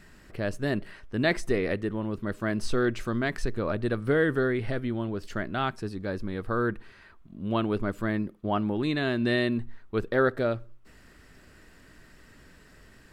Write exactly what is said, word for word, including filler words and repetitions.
Then the next day I did one with my friend Serge from Mexico. I did a very, very heavy one with Trent Knox, as you guys may have heard. One with my friend Juan Molina, and then with Erica